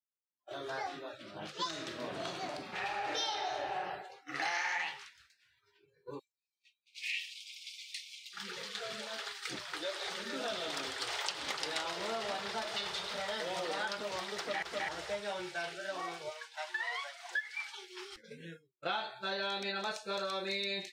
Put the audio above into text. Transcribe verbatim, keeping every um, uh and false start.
प्रार्थयामि नमस्करोमि